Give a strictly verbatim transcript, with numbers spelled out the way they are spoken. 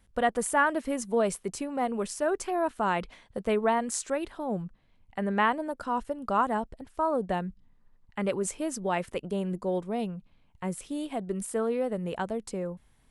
But at the sound of his voice the two men were so terrified that they ran straight home, and the man in the coffin got up and followed them. And it was his wife that gained the gold ring, as he had been sillier than the other two.